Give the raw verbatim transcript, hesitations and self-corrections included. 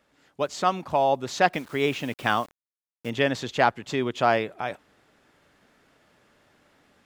what some call the second creation account in Genesis chapter two, which I, I